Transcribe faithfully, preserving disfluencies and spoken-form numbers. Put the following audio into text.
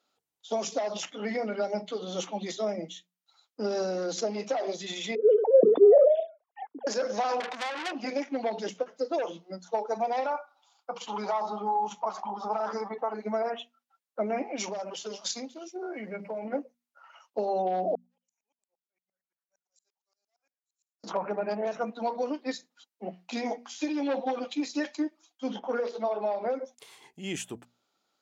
São Estados que reúnem realmente todas as condições uh, sanitárias exigidas. Vale o que vale, não digo que não vão ter espectadores. De qualquer maneira, a possibilidade do Sporting Clube de Braga e da Vitória de Guimarães também jogar nos seus recintos, eventualmente, ou de qualquer maneira é realmente uma boa notícia. O que, o que seria uma boa notícia é que tudo corresse normalmente. E isto